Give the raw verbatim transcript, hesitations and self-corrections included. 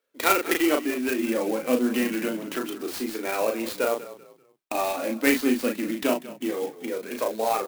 kind of picking up the, the, you know, what other games are doing in terms of the seasonality stuff. Uh, and basically, it's like if you dump, you know, you know, it's a lot of